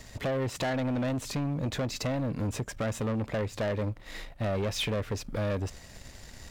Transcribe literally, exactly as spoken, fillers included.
players starting in the men's team in twenty ten, and, and six Barcelona players starting uh, yesterday for uh, the